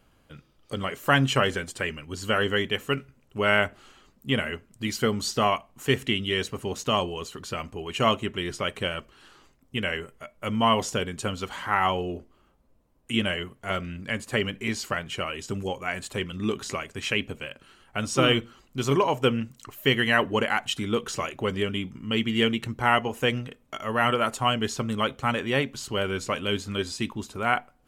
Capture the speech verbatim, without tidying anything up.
and like franchise entertainment was very, very different, where, you know, these films start fifteen years before Star Wars, for example, which arguably is like a, you know, a milestone in terms of how, you know, um, entertainment is franchised and what that entertainment looks like, the shape of it. And so mm. there's a lot of them figuring out what it actually looks like, when the only, maybe the only comparable thing around at that time is something like Planet of the Apes, where there's like loads and loads of sequels to that.